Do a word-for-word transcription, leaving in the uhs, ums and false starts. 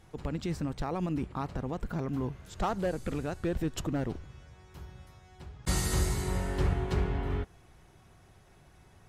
పనిచేసిన చాలా మంది ఆ తర్వాత కాలంలో స్టార్ డైరెక్టర్లుగా పేరు తెచ్చుకున్నారు.